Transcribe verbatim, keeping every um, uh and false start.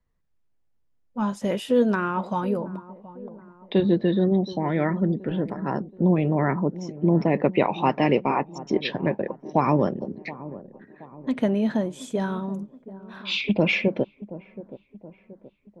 哇塞，是拿黄油吗？对对对，就弄黄油，然后你不是把它弄一弄，然后挤弄在一个裱花袋里，把它挤成那个有花纹的那种。那肯定很香。是的，是的。